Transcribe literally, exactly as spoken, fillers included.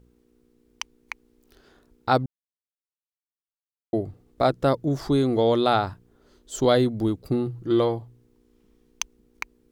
Kpata ufue ng'ɔ la, sway bwe kũũ lɔ.